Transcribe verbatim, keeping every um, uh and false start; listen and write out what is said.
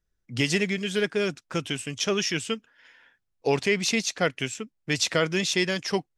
Geceni gündüzlere kadar katıyorsun, çalışıyorsun, ortaya bir şey çıkartıyorsun ve çıkardığın şeyden çok